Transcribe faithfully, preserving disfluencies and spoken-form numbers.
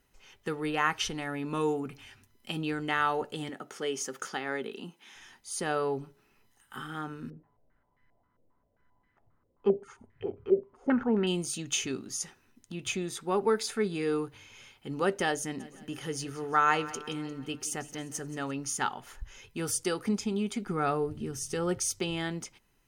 the reactionary mode, and you're now in a place of clarity. So um, it, it, it simply means you choose. You choose what works for you and what doesn't, because you've arrived in the acceptance of knowing self. You'll still continue to grow. You'll still expand